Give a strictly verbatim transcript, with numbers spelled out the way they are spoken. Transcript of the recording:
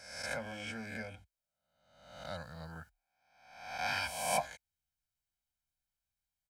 That one was really good. I don't remember.